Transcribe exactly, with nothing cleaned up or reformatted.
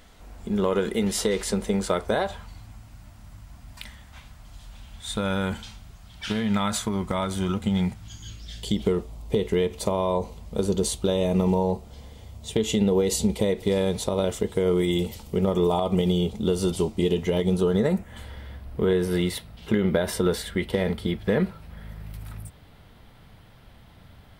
in a lot of insects and things like that. So very nice for the guys who are looking to keep a pet reptile as a display animal, especially in the Western Cape here in South Africa. We, we're not allowed many lizards or bearded dragons or anything, whereas these plume basilisks we can keep them.